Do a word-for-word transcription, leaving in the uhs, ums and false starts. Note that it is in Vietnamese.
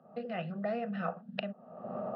Cái ngày hôm đấy em học, em